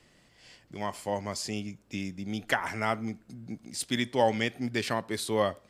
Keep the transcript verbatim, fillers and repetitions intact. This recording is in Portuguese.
de uma forma assim, de, de me encarnar me, espiritualmente, me deixar uma pessoa